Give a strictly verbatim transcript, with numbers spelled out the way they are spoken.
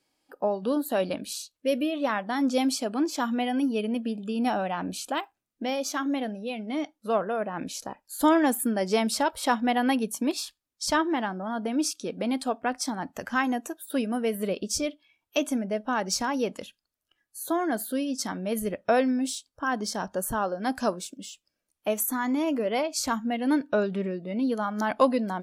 olduğunu söylemiş. Ve bir yerden Cemşab'ın Şahmeran'ın yerini bildiğini öğrenmişler ve Şahmeran'ın yerini zorla öğrenmişler. Sonrasında Cemşab Şahmeran'a gitmiş. Şahmeran da ona demiş ki beni toprak çanakta kaynatıp suyumu vezire içir, etimi de padişaha yedir. Sonra suyu içen vezir ölmüş, padişah da sağlığına kavuşmuş. Efsaneye göre Şahmeran'ın öldürüldüğünü yılanlar o günden